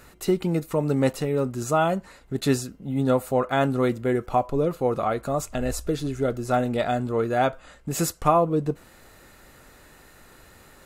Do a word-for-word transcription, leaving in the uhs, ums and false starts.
taking it from the material design, which is, you know, for Android very popular for the icons, and especially if you are designing an Android app, this is probably the